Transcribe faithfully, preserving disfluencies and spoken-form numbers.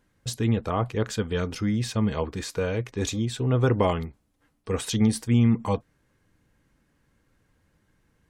Stejně tak, jak se vyjadřují sami autisté, kteří jsou neverbální. Prostřednictvím